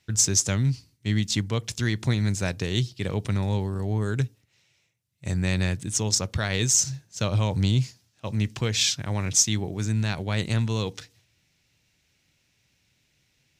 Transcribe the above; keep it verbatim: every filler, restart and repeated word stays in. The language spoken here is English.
system. Maybe it's you booked three appointments that day. You get to open a little reward. And then it's a little surprise. So it helped me, helped me push. I wanted to see what was in that white envelope.